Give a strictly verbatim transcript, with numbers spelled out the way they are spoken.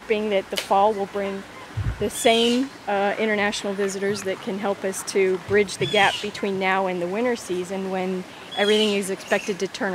hoping that the fall will bring the same uh, international visitors that can help us to bridge the gap between now and the winter season when everything is expected to turn